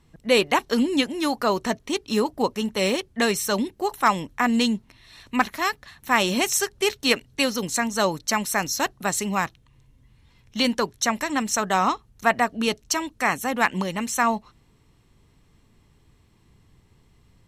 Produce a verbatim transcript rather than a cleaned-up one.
để đáp ứng những nhu cầu thật thiết yếu của kinh tế, đời sống, quốc phòng, an ninh. Mặt khác, phải hết sức tiết kiệm tiêu dùng xăng dầu trong sản xuất và sinh hoạt. Liên tục trong các năm sau đó, và đặc biệt trong cả giai đoạn mười năm sau,